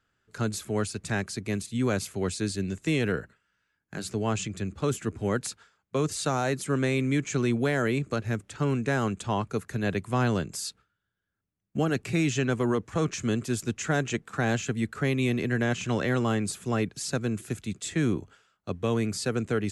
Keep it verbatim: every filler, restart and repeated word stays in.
Quds Force attacks against U S forces in the theater. As the Washington Post reports, both sides remain mutually wary but have toned down talk of kinetic violence. One occasion of a rapprochement is the tragic crash of Ukrainian International Airlines Flight seven fifty-two, a Boeing seven thirty-seven